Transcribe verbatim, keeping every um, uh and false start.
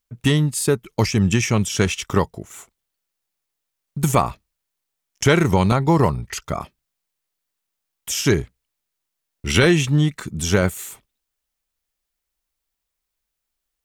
pięćset osiemdziesiąt sześć kroków. dwa. Czerwona gorączka. trzy. Rzeźnik drzew.